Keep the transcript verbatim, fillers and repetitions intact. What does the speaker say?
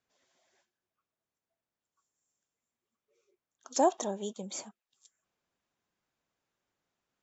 завтра увидимся